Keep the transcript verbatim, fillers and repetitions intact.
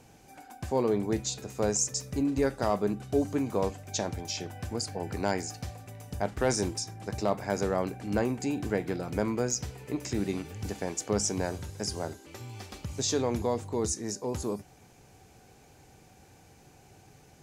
following which the first India Carbon Open Golf Championship was organized. At present, the club has around ninety regular members, including defence personnel as well. The Shillong Golf Course is also a